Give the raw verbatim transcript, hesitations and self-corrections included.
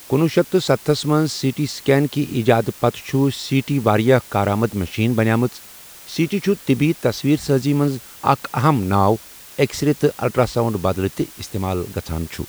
کنۄہ شیتھ تہٕ ستَس منٛز سی ٹی سکین کہِ ایجاد پتہٕ چھُ سی ٹی واریاہ کارآمد مشین بنیٲمٕژ۔ سی ٹی چھُ طبی تصویر سازی منٛز اکھ اہم ناو ایکس رے تہٕ الٹرا ساؤنڈ بدلہٕ تہِ استعمال گژھان چھُ۔